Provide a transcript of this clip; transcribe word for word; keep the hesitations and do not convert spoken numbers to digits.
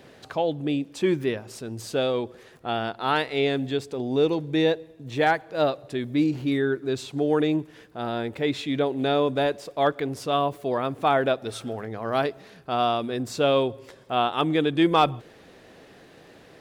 called me to this, and so uh, I am just a little bit jacked up to be here this morning. Uh, in case you don't know, that's Arkansas for I'm fired up this morning, all right? Um, and so uh, I'm going to do my